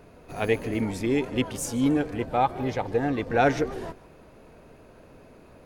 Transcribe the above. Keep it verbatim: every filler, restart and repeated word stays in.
Avec les musées, les piscines, les parcs, les jardins, les plages.